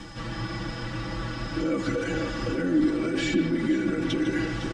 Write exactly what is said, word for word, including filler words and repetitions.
Okay, there we go. That should be good right there.